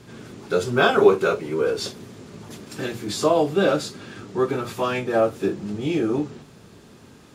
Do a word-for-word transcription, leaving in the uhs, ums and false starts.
Doesn't matter what W is. And if you solve this, we're going to find out that mu